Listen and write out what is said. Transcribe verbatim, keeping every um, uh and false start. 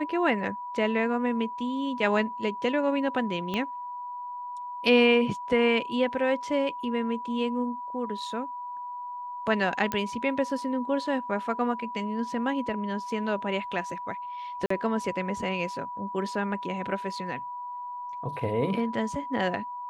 Ah, qué bueno. Ya luego me metí, ya bueno, ya luego vino pandemia. Este, y aproveché y me metí en un curso. Bueno, al principio empezó siendo un curso, después fue como que extendiéndose más y terminó siendo varias clases, pues. Tuve como siete meses en eso, un curso de maquillaje profesional. Ok. Entonces, nada.